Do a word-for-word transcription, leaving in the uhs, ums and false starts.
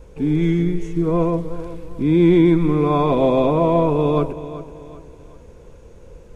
Tisha im lad